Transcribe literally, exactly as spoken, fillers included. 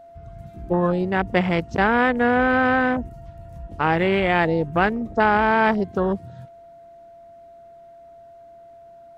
कोई ना पहचाना, अरे अरे बनता है तो